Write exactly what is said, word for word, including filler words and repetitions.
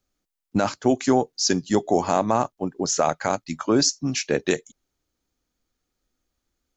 Nach Tokio sind Yokohama und Osaka die größten Städte